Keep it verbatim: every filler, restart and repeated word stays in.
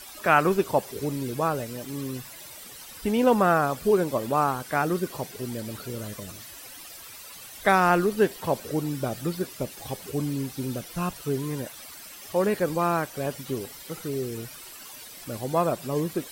การรู้สึกขอบคุณหรือว่าอะไรเงี้ยทีนี้เรามาพูดกันก่อนว่าการรู้สึกขอบคุณเนี่ยมันคืออะไรก่อนการรู้สึกขอบคุณแบบรู้สึกแบบขอบคุณจริงๆแบบซาบซึ้งเนี่ยเขาเรียกกันว่า gratitude ก็คือหมายความว่าแบบเรารู้สึก